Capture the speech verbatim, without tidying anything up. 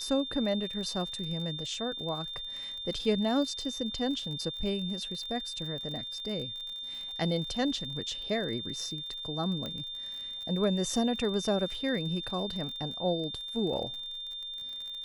so commended herself to him in the short walk that he announced his intentions of paying his respects to her the next day, an intention which Harry received glumly, and when the senator was out of hearing he called him an old fool.